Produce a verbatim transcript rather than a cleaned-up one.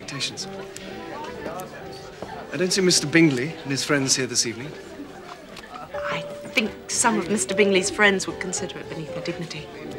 Expectations. I don't see Mister Bingley and his friends here this evening. I think some of Mister Bingley's friends would consider it beneath their dignity.